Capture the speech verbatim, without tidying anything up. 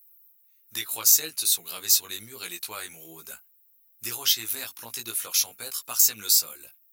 Des croix celtes sont gravées sur les murs et les toits émeraudes. Des rochers verts plantés de fleurs champêtres parsèment le sol.